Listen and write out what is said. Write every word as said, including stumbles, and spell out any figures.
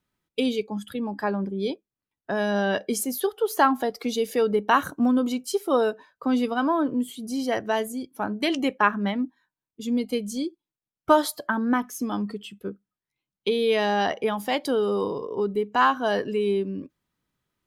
et j'ai construit mon calendrier. Heu et c'est surtout ça, en fait, que j'ai fait au départ. Mon objectif, heu, quand j'ai vraiment me suis dit: «Ja vas-y», enfin, dès le départ même, je m'étais dit: «Poste un maximum que tu peux» et heu et en fait, au au départ, heu, les, mmh